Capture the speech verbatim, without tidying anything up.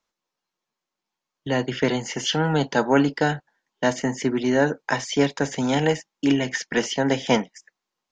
La diferenciación metabólica, la sensibilidad a ciertas señales y la expresión de genes.